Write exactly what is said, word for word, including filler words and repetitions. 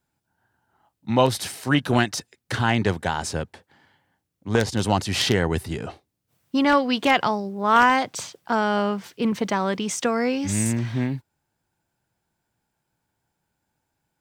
most frequent kind of gossip listeners want to share with you? You know, we get a lot of infidelity stories. Mm-hmm.